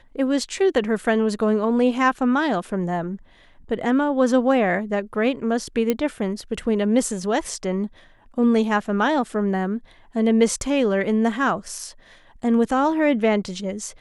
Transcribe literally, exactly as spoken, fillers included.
It was true that her friend was going only half a mile from them, but Emma was aware that great must be the difference between a Missus Weston, only half a mile from them, and a Miss Taylor in the house, and with all her advantages,